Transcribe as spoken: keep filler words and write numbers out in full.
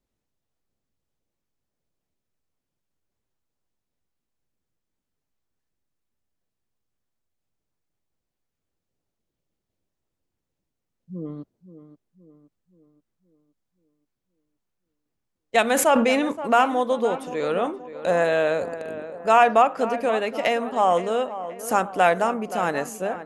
Hmm. Ya mesela benim ben Moda'da oturuyorum. Ee, galiba Kadıköy'deki en pahalı semtlerden bir tanesi.